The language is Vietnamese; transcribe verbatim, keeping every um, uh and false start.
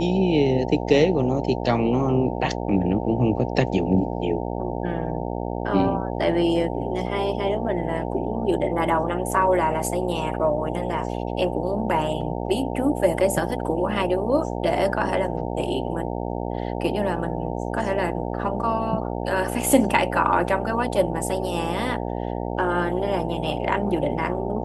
thiết kế của nó, thi công nó đắt mà nó cũng không có tác dụng nhiều. Ừ. Ờ, ừ. Tại vì hai hai đứa mình là cũng dự định là đầu năm sau là là xây nhà rồi, nên là em cũng muốn bàn biết trước về cái sở thích của hai đứa để có thể là mình tiện mình kiểu như là mình có thể là không có uh, phát sinh cãi cọ trong cái quá trình mà xây nhà á. Uh, nên là nhà này anh dự định là anh